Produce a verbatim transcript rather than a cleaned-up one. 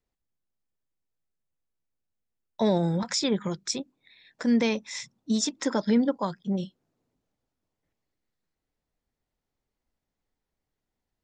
어, 확실히 그렇지. 근데 이집트가 더 힘들 것 같긴 해.